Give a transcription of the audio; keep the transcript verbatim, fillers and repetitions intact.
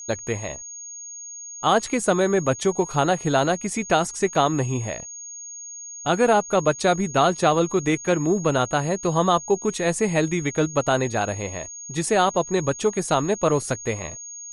लगते हैं। आज के समय में बच्चों को खाना खिलाना किसी टास्क से काम नहीं है। अगर आपका बच्चा भी दाल चावल को देखकर मुंह बनाता है तो हम आपको कुछ ऐसे हेल्दी विकल्प बताने जा रहे हैं जिसे आप अपने बच्चों के सामने परोस सकते हैं।